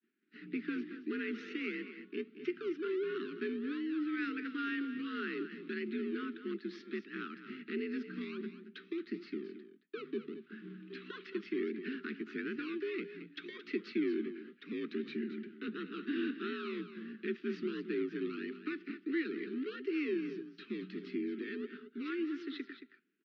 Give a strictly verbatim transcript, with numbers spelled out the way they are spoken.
Because when I say it, it tickles my mouth and rolls around like a fine wine that I do not want to spit out, and it is called tortitude. Tortitude. I could say that all day. Tortitude. Tortitude. Oh, it's the small things in life. But really, what is tortitude, and why is it such a